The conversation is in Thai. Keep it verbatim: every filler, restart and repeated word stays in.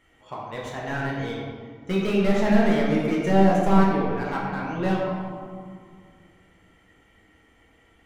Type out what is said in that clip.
ของ Dev Channel นั่นเองจริงๆ Dev Channel เนี่ยยังมีฟีเจอร์ซ่อนอยู่นะครับทั้งเรื่อง